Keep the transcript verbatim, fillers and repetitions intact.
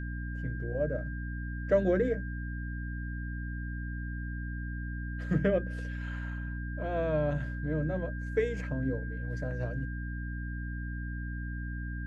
挺多的。张国立没有，呃，没有那么非常有名。我想想，你。